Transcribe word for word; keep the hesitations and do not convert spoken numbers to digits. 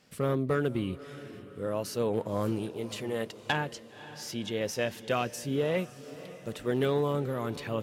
from Burnaby. We're also on the internet at c j s f dot c a, but we're no longer on television.